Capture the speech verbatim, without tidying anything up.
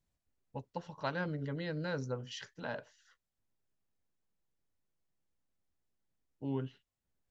واتفق عليها من جميع الناس، ده مفيش اختلاف. قول.